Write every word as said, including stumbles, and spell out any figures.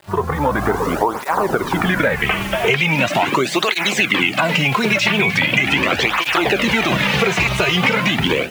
Primo detersivo ideale per cicli brevi. Elimina sporco e sudori invisibili anche in quindici minuti e ti caccia contro i cattivi odori. Freschezza incredibile.